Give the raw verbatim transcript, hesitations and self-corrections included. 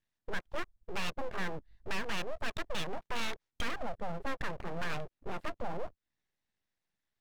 vật chất và tinh thần bảo đảm cho cách mạng nước ta có điều kiện vô cùng thuận lợi để phát triển.